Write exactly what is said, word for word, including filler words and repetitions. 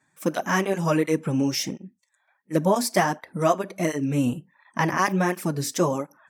For the annual holiday promotion, the boss tapped Robert L. May, an ad man for the store,